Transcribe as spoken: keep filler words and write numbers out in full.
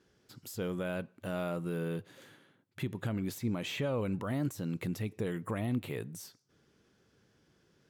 so that uh, the people coming to see my show in Branson can take their grandkids.